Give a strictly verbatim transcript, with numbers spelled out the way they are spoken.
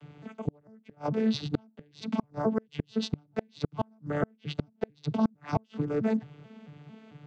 What our job is is not based upon our riches, it's not based upon our marriage, it's not based upon the house we live in.